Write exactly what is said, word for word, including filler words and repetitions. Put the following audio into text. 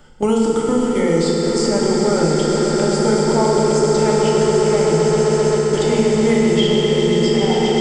One of the crew peers said a word, as though Collins' attention came, but he finished in his head.